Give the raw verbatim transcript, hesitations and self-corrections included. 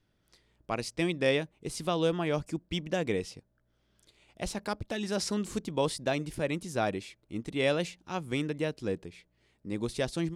Para se ter uma ideia, esse valor é maior que o P I B da Grécia. Essa capitalização do futebol se dá em diferentes áreas, entre elas a venda de atletas, negociações